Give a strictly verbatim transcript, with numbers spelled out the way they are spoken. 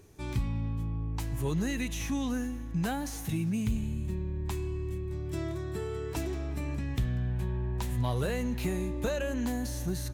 Вони відчули настрій мій, в маленький перенесли